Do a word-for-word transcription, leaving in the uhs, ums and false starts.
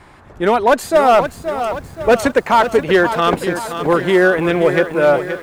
You know what? Let's uh, let's uh, let's hit the cockpit here, Tom, since we're here, and then we'll hit the